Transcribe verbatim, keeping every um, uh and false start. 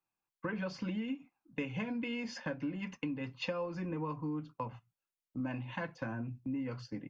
Previously, the Handys had lived in the Chelsea neighborhood of Manhattan, New York City.